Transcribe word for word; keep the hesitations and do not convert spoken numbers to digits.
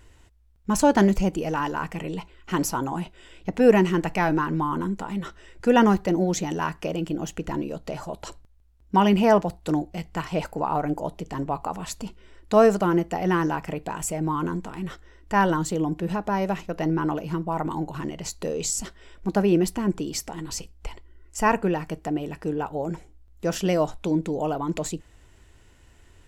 Mä soitan nyt heti eläinlääkärille, hän sanoi, ja pyydän häntä käymään maanantaina. Kyllä noitten uusien lääkkeidenkin olisi pitänyt jo tehota. Mä olin helpottunut, että hehkuva aurinko otti tämän vakavasti. Toivotaan, että eläinlääkäri pääsee maanantaina. Täällä on silloin pyhäpäivä, joten mä en ole ihan varma, onko hän edes töissä. Mutta viimeistään tiistaina sitten. Särkylääkettä meillä kyllä on, jos Leo tuntuu olevan tosi